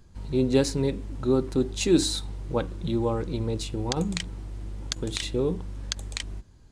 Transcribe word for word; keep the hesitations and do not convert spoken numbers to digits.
You just need go to choose what your image you want. For show